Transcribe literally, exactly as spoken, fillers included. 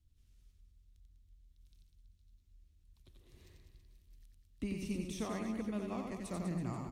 Bydd hi'n troi'n gymylog eto heno.